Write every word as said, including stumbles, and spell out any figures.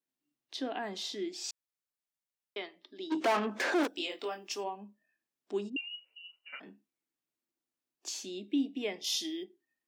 这暗示现理当特别端庄，不厌其必变时，